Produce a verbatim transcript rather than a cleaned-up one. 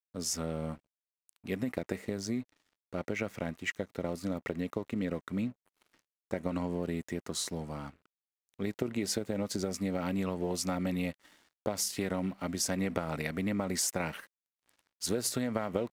z jednej katechézy pápeža Františka, ktorá odznela pred niekoľkými rokmi, tak on hovorí tieto slová. V liturgii Svätej noci zaznieva anjelovo oznámenie pastierom, aby sa nebáli, aby nemali strach. Zvestujem vám